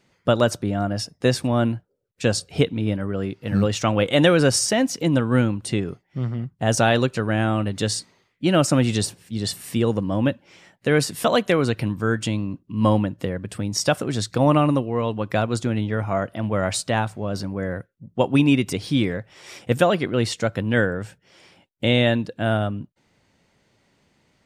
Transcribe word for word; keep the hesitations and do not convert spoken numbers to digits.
But let's be honest, this one just hit me in a really in a really strong way. And there was a sense in the room too, mm-hmm. as I looked around and just, you know, sometimes you just you just feel the moment. There was it felt like there was a converging moment there between stuff that was just going on in the world, what God was doing in your heart, and where our staff was, and where what we needed to hear. It felt like it really struck a nerve, and um,